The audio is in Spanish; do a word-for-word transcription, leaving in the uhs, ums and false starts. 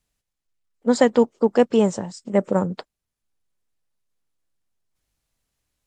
No sé, ¿tú, tú qué piensas de pronto?